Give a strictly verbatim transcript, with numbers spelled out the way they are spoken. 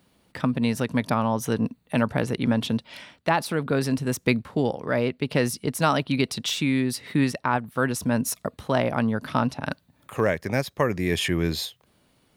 companies like McDonald's and Enterprise that you mentioned, that sort of goes into this big pool, right? Because it's not like you get to choose whose advertisements are play on your content. Correct. And that's part of the issue is